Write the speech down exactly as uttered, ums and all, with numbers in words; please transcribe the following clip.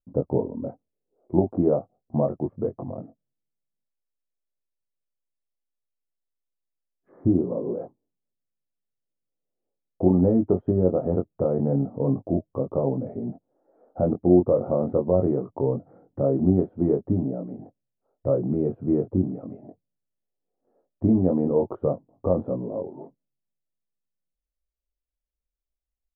kolme. Lukija Markus Beckman. Sheilalle. Kun neito sievä herttainen on kukka kaunehin, hän puutarhaansa varjelkoon, tai mies vie timjamin, tai mies vie timjamin. Timjamin oksa, kansanlaulu.